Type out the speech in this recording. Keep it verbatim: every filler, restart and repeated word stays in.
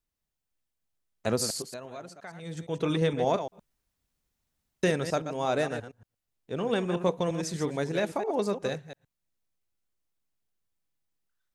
Eram, eram vários carrinhos de controle remoto, tendo, sabe, numa arena. Eu não lembro qual é o nome desse jogo, mas ele é famoso até.